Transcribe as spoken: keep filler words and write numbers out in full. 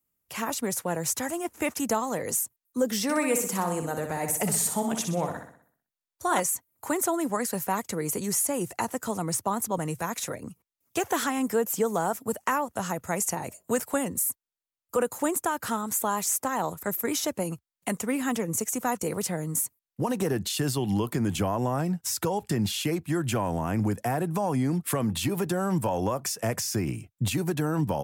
Cashmere sweater starting at fifty dollars. Luxurious Italian leather bags, and so much more. Plus, Quince only works with factories that use safe, ethical, and responsible manufacturing. Get the high-end goods you'll love without the high price tag with Quince. Go to quince.com slash style for free shipping and three sixty-five day returns. Want to get a chiseled look in the jawline? Sculpt and shape your jawline with added volume from Juvederm Volux X C. Juvederm Volux.